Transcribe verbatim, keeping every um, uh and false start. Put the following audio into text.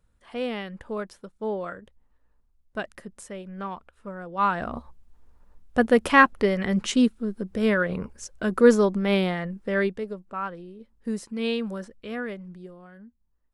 hand towards the ford, but could say naught for a while. But the captain and chief of the Barings, a grizzled man, very big of body, whose name was Arinbjorn,